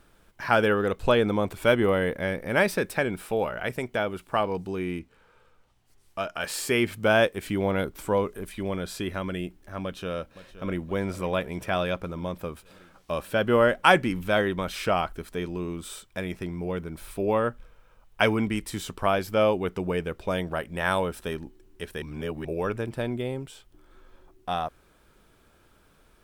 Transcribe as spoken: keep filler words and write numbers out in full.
how they were going to play in the month of February, and, and I said ten and four. I think that was probably a, a safe bet if you want to throw if you want to see how many how much uh, how many wins the Lightning tally up in the month of, of February. I'd be very much shocked if they lose anything more than four. I wouldn't be too surprised though with the way they're playing right now if they if they win more than ten games. Uh,